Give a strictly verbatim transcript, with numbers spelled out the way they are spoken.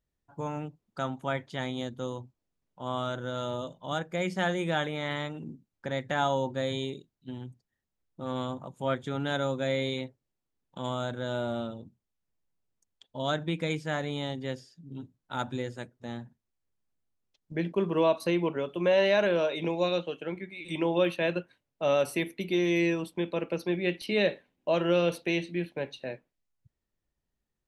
आपको कंफर्ट चाहिए तो। और अ, और कई सारी गाड़ियां हैं, क्रेटा हो गई, फॉर्चूनर हो गई, और अ, और भी कई सारी हैं जैसे आप ले सकते हैं। बिल्कुल ब्रो, आप सही बोल रहे हो। तो मैं यार इनोवा का सोच रहा हूँ, क्योंकि इनोवा शायद सेफ्टी के उसमें पर्पस में भी अच्छी है, और स्पेस भी उसमें अच्छा है।